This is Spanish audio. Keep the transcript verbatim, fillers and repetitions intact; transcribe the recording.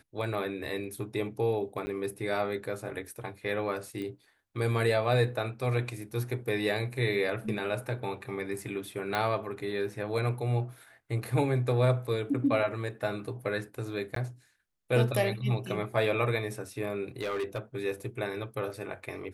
bueno, en, en su tiempo cuando investigaba becas al extranjero o así, me mareaba de tantos requisitos que pedían que al final hasta como que me desilusionaba porque yo decía, bueno, ¿cómo, en qué momento voy a poder prepararme tanto para estas becas? Pero también como que Totalmente. me falló la organización y ahorita pues ya estoy planeando, pero hacerla que en mi